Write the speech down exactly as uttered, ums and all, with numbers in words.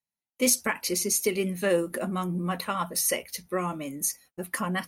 This practice is still in vogue among Madhava sect Brahmins of Karnataka.